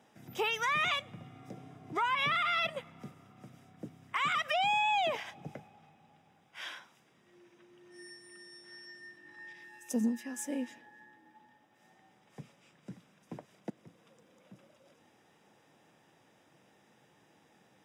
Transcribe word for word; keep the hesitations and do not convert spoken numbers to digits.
Caitlin! Ryan! Abby! This doesn't feel safe.